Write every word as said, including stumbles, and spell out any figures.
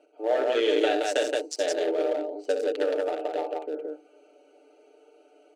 Hardly in that sentence, Samuel, said the terrified doctor.